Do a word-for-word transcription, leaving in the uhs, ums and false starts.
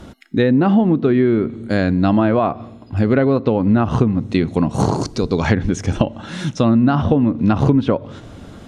でナホムという、えー、名前はヘブライ語だとナフムっていうこのフーって音が入るんですけど、そのナホムナフム書